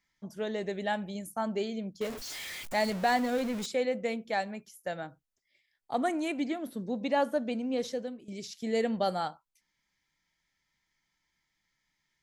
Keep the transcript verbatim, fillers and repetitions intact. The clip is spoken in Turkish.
kontrol edebilen bir insan değilim ki. Yani ben öyle bir şeyle denk gelmek istemem. Ama niye biliyor musun? Bu biraz da benim yaşadığım ilişkilerim bana